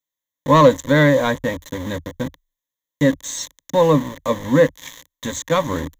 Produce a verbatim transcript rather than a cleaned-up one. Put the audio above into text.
Well, it's very, I think, significant. It's full of, of rich discoveries.